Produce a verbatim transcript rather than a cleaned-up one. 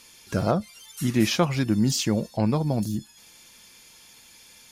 Il est chargé de mission en Normandie.